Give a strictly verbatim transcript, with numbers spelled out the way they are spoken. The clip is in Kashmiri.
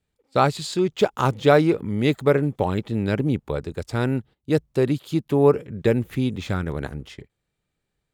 ژاسہِ سۭتۍ چھےٚ اتھ جایہِ میک برنی پوائنٹ نرمی پٲدٕ گژھان یتھ تاریخی طور ڈنفی نشانہٕ ونان چھِ ۔